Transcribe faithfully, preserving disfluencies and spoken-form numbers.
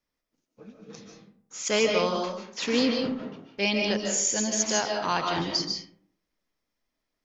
Sable, three, Bendit, Sinister, Argent.